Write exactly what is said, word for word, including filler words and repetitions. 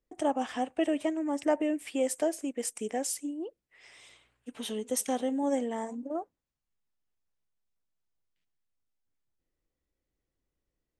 a trabajar, pero ya nomás la veo en fiestas y vestida así. Y pues ahorita está remodelando.